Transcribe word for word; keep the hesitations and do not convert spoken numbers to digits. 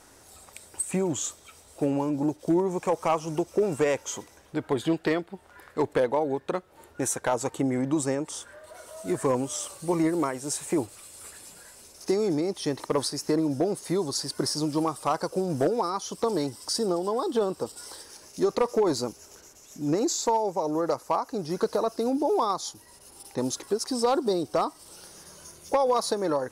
fios com um ângulo curvo, que é o caso do convexo. Depois de um tempo, eu pego a outra, nesse caso aqui mil e duzentos, e vamos polir mais esse fio. Tenham em mente, gente, que para vocês terem um bom fio, vocês precisam de uma faca com um bom aço também, senão não adianta. E outra coisa, nem só o valor da faca indica que ela tem um bom aço. Temos que pesquisar bem, tá? Qual aço é melhor?